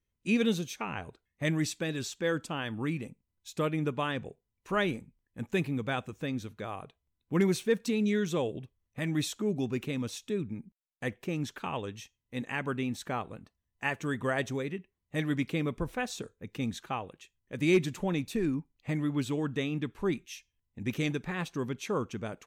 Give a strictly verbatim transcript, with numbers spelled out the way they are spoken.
Even as a child, Henry spent his spare time reading, studying the Bible, praying, and thinking about the things of God. When he was fifteen years old, Henry Scougal became a student at King's College in Aberdeen, Scotland. After he graduated, Henry became a professor at King's College. At the age of twenty-two, Henry was ordained to preach and became the pastor of a church about